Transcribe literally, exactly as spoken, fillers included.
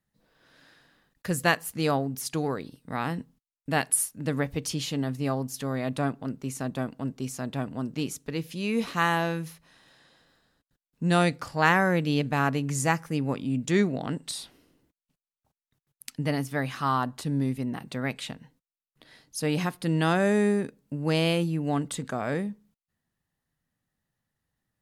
Because that's the old story, right? That's the repetition of the old story. I don't want this, I don't want this, I don't want this. But if you have no clarity about exactly what you do want, then it's very hard to move in that direction. So you have to know where you want to go